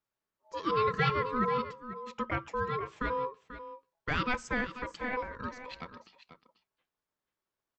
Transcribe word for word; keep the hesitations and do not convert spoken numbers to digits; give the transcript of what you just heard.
Die Innenräume wurden mit Stuckaturen von Rider-Surfer-Türmen ausgestattet.